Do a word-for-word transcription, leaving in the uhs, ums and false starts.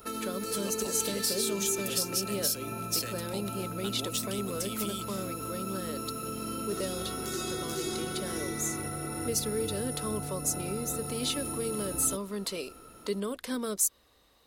Trump posted a statement on social media declaring he had reached a framework on acquiring Greenland, without providing details. Mister Rutte told Fox News that the issue of Greenland's sovereignty did not come up